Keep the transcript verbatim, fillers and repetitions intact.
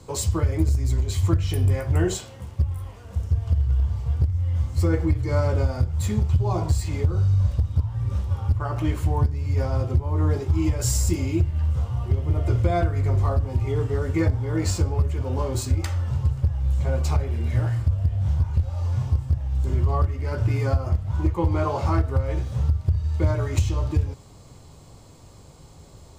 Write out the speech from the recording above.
springs. These are just friction dampeners. Looks like we've got uh, two plugs here, probably for the uh, the motor and the E S C. We open up the battery compartment here. Very again, very similar to the Losi, kind of tight in there. And we've already got the uh, nickel metal hydride battery shoved in.